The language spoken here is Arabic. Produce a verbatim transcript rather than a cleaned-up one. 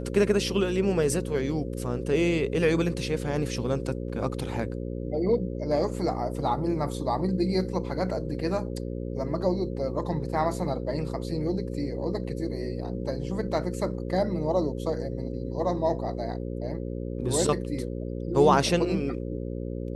كده كده الشغل ليه مميزات وعيوب، فانت ايه ايه العيوب اللي انت شايفها يعني في شغلانتك اكتر حاجة؟ العيوب العيوب في الع... في العميل نفسه. العميل بيجي يطلب حاجات قد كده، لما اجي اقول له الرقم بتاعي مثلا أربعين خمسين يقول لي كتير. اقول لك كتير ايه يعني؟ انت شوف انت هتكسب كام من ورا الويب سايت، من ورا الموقع ده يعني، فاهم؟ بيقول لي بالظبط. كتير. هو ليه؟ طب عشان خد انت.